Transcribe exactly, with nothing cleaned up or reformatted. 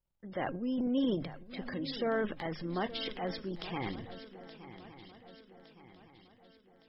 that we need to conserve as much as we can.